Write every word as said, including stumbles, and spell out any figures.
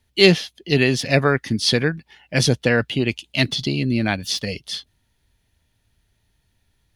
if it is ever considered as a therapeutic entity in the United States.